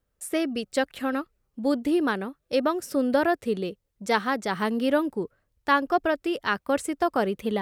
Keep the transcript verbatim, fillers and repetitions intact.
ସେ ବିଚକ୍ଷଣ, ବୁଦ୍ଧିମାନ ଏବଂ ସୁନ୍ଦର ଥିଲେ, ଯାହା ଜାହାଙ୍ଗୀରଙ୍କୁ ତାଙ୍କ ପ୍ରତି ଆକର୍ଷିତ କରିଥିଲା ।